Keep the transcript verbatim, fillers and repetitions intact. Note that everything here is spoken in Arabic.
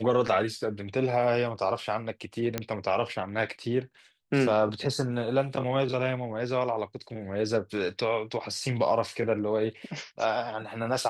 مجرد عريس قدمت لها، هي ما تعرفش عنك كتير، انت ما تعرفش عنها كتير. امم. فبتحس ان لا انت مميز ولا هي مميزه ولا علاقتكم مميزه، بتوع بتوع حاسين بقرف كده اللي هو ايه. آه، يعني احنا ناس